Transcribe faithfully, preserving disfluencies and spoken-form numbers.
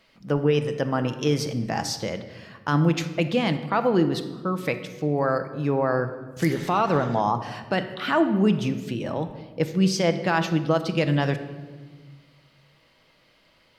the way that the money is invested, um, which again probably was perfect for your for your father-in-law. But how would you feel if we said, gosh, we'd love to get another